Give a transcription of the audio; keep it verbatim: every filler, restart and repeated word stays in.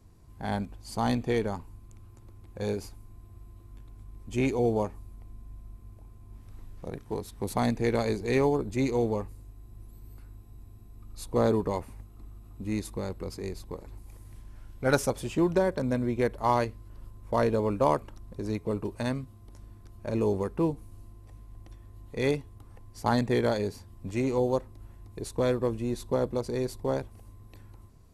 and sine theta is g over sorry cos cosine theta is a over g over square root of g square plus a square. Let us substitute that, and then we get I phi double dot is equal to m L over two a sine theta is g over square root of g square plus a square